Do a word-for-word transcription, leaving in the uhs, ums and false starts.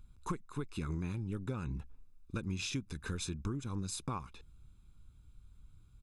Quick, quick, young man, your gun. Let me shoot the cursed brute on the spot.